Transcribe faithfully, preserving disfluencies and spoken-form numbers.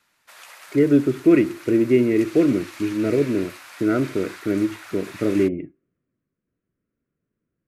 Следует ускорить проведение реформы международного финансово-экономического управления.